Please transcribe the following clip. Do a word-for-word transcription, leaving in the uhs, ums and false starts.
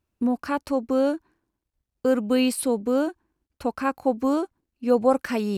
मखाथबो ओरबैसबो थखाखबो यबरखायि।